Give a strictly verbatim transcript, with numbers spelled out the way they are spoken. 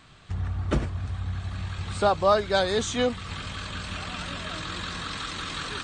What's up, bud? You got an issue?